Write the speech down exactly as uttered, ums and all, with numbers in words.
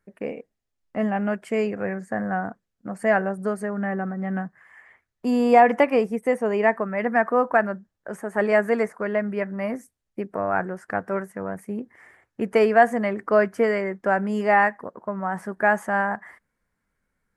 que en la noche y regresa en la, no sé, a las doce una de la mañana. Y ahorita que dijiste eso de ir a comer, me acuerdo cuando, o sea, salías de la escuela en viernes, tipo a los catorce o así, y te ibas en el coche de tu amiga co- como a su casa